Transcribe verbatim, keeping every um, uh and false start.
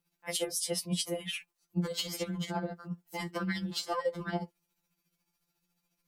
О чем сейчас мечтаешь? Быть счастливым человеком. Это моя мечта, это моя...